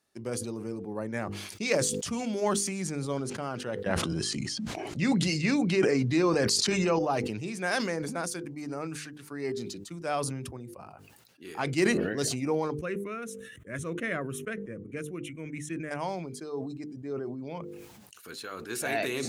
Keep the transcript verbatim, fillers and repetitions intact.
the best deal available right now. He has two more seasons on his contract after this season. You get you get a deal that's to your liking. He's not that man is not set to be an unrestricted free agent to two thousand twenty-five. Yeah, I get it. Right. Listen, you don't want to play for us. That's okay. I respect that. But guess what? You're gonna be sitting at home until we get the deal that we want. For sure. This ain't the N